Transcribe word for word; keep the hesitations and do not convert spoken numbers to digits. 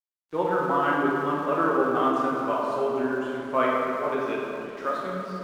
Filled her mind with unutterable nonsense about soldiers who fight, what is it, Etruscans?